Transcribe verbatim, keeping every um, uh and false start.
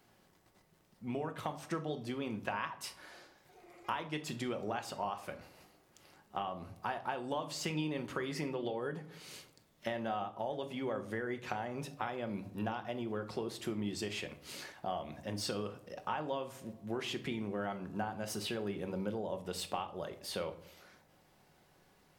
more comfortable doing that, I get to do it less often. Um, I, I love singing and praising the Lord, and uh, all of you are very kind. I am not anywhere close to a musician. Um, and so I love worshiping where I'm not necessarily in the middle of the spotlight. So